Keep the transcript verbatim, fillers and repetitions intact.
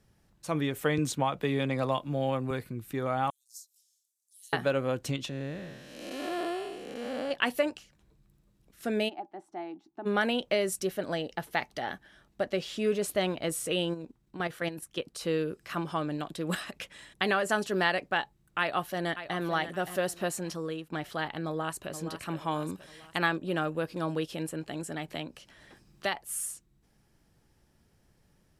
Some of your friends might be earning a lot more and working fewer hours. Yeah. A bit of a tension. I think for me at this stage, the money is definitely a factor, but the hugest thing is seeing my friends get to come home and not do work. I know it sounds dramatic, but I often I am often like the first person to leave my flat and the last person the last to come home. And I'm, you know, working on weekends and things. And I think that's